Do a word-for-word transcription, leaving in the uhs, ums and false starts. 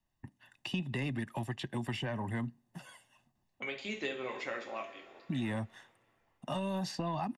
Keith David over overshadowed him. I mean, Keith David overshadows a lot of people. Yeah. Uh, so I'm